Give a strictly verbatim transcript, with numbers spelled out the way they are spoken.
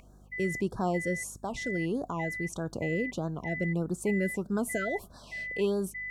is because, especially as we start to age, and I've been noticing this with myself, is